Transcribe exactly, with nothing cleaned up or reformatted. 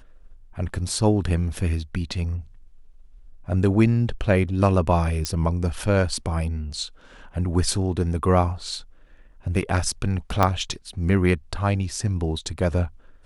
and consoled him for his beating. And the wind played lullabies among the fir spines, and whistled in the grass, and the aspen clashed its myriad tiny cymbals together,